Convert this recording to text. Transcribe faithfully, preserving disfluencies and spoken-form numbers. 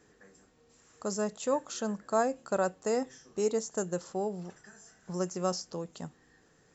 казачек shinkai каратэ переста дефо в владивостоке